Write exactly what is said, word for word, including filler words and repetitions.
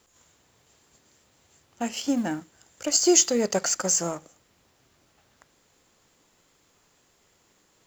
афина прости что я так сказал